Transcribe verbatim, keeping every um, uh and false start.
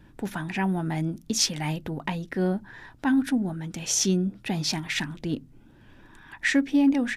不妨让我们一起来读哀歌，帮助我们的心转向上帝。诗篇六十